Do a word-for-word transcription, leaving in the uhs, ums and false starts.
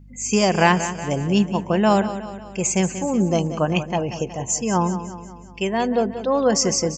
sierras del mismo color que se funden con esta vegetación, quedando todo ese sector